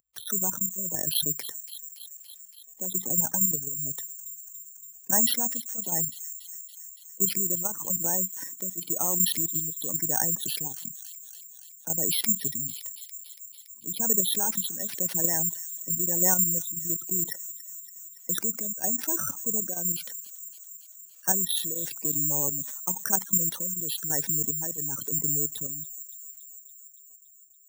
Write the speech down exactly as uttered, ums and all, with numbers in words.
Zu wachen selber erschreckt. Das ist eine Angewohnheit. Mein Schlag ist vorbei. Ich liege wach und weiß, dass ich die Augen schließen müsste, um wieder einzuschlafen. Aber ich schließe sie nicht. Ich habe das Schlafen schon öfter verlernt und wieder lernen müssen, wie es geht. Es geht ganz einfach oder gar nicht. Alles schläft gegen Morgen, auch Katzen und Hunde streifen nur die halbe Nacht um die Mülltonnen.